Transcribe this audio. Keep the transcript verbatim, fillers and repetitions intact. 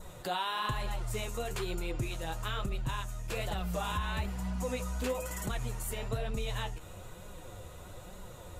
Kai, sempre di minha vida a mim a queda vai. Comigo, mati sempre minha